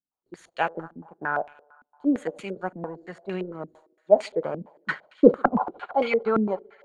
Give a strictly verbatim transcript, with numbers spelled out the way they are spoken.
stop and think about, geez, it seems like I was just doing this yesterday, you know, and you're doing it